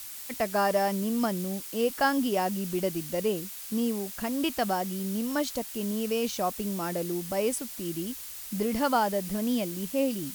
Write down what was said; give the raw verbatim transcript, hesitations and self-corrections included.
ಹೋರಾಟಗಾರ ನಿಮ್ಮನ್ನು ಏಕಾಂಗಿಯಾಗಿ ಬಿಡದಿದ್ದರೆ, ನೀವು ಖಂಡಿತವಾಗಿ ನಿಮ್ಮಷ್ಟಕ್ಕೆ ನೀವೇ ಶಾಪಿಂಗ್ ಮಾಡಲು ಬಯಸುತ್ತೀರಿ ದೃಢವಾದ ಧ್ವನಿಯಲ್ಲಿ ಹೇಳಿ.